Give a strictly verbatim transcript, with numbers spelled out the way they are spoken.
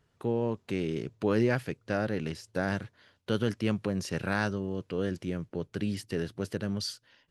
que puede afectar el estar todo el tiempo encerrado, todo el tiempo triste. Después tenemos